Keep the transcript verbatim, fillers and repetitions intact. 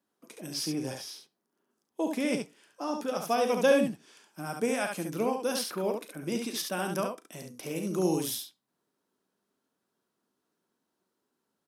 and say this. OK, I'll put a fiver down, and I bet I can drop this cork and make it stand up in ten goes.